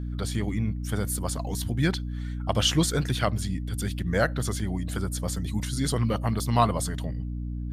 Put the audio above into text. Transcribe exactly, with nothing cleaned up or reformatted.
das heroinversetzte Wasser ausprobiert, aber schlussendlich haben sie tatsächlich gemerkt, dass das heroinversetzte Wasser nicht gut für sie ist und haben haben das normale Wasser getrunken.